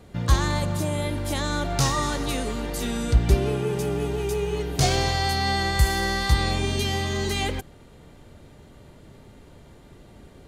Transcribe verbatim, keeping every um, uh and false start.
I can count on you to be there.